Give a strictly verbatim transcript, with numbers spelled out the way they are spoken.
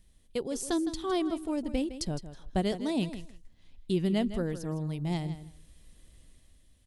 It was some time before the bait took, but at length, even emperors are only men.